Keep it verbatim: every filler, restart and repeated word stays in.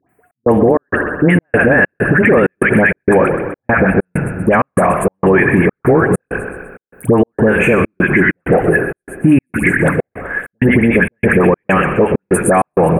the Lord in that event, particularly connected to what happens in the gospel, the way that he reports it, the Lord does show who the true temple is. He's the true temple. And you can even think of what John opens this gospel